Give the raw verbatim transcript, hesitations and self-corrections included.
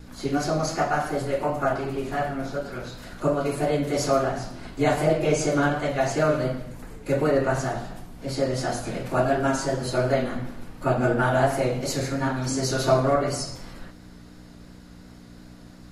Si no somos capaces de compatibilizar nosotros como diferentes olas y hacer que ese mar tenga ese orden, ¿qué puede pasar? Ese desastre, cuando el mar se desordena, cuando el mar hace esos tsunamis, esos horrores.